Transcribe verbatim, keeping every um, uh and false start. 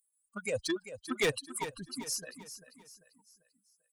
Forget to, forget to, forget to, forget to, forget to,